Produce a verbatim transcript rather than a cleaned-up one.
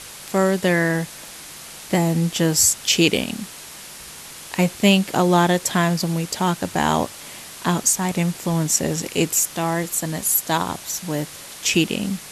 further than just cheating. I think a lot of times when we talk about outside influences, it starts and it stops with cheating.